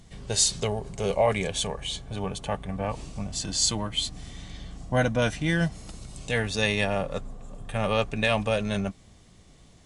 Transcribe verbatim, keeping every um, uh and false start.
This the the audio source is what it's talking about when it says source. Right above here, there's a, uh, a kind of up and down button and a